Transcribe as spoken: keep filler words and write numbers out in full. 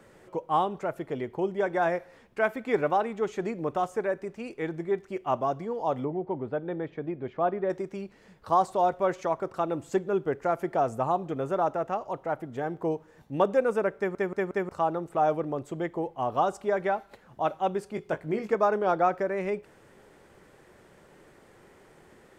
को आम ट्रैफिक के लिए खोल दिया गया है। ट्रैफिक की रवानी जो शदीद मुतासिर रहती थी, इर्द गिर्द की आबादियों और लोगों को गुजरने में शदीद दुश्वारी रहती थी। खास तौर पर शौकत खानम सिग्नल पर ट्रैफिक का अज़्दहाम जो नजर आता था और ट्रैफिक जैम को मद्देनजर रखते हुए हुए खानम फ्लाईओवर मंसूबे को आगाज किया गया और अब इसकी तकमील के बारे में आगाह कर रहे हैं